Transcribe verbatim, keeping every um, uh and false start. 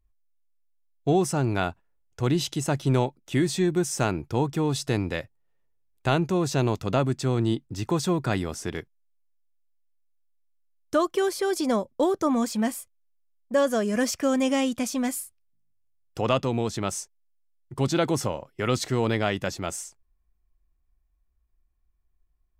王さんが取引先の九州物産東京支店で担当者の戸田部長に自己紹介をする。東京商事の王と申します。どうぞよろしくお願いいたします。戸田と申します。こちらこそよろしくお願いいたします。